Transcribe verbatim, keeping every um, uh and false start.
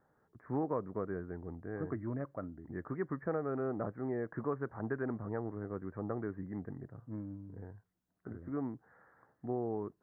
주어가 누가 돼야 되는 건데. 그러니까 윤핵관들이. 예, 그게 불편하면은 나중에 그것에 반대되는 방향으로 해가지고 전당대회에서 이기면 됩니다. 음. 예. 근데 지금 뭐